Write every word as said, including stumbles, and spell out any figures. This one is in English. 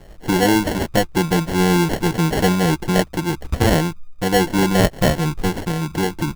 The aid affected by drones was intended and connected with the plan, but as we met that and personally guilty.